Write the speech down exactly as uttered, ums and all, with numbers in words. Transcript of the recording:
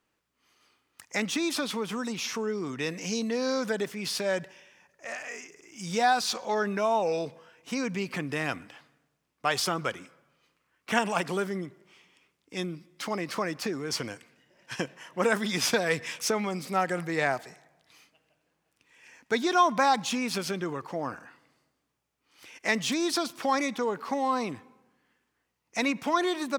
And Jesus was really shrewd, and he knew that if he said yes or no, he would be condemned by somebody. Kind of like living in twenty twenty-two, isn't it? Whatever you say, someone's not going to be happy. But you don't back Jesus into a corner. And Jesus pointed to a coin, and he pointed to the